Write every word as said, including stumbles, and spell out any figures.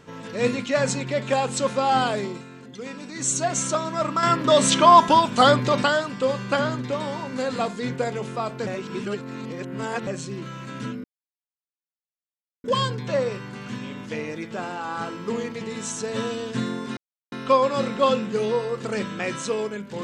E gli chiesi che cazzo fai? Lui mi disse sono Armando, scopo tanto tanto tanto, nella vita ne ho fatte quante? In verità lui mi disse con orgoglio tre e mezzo nel polso.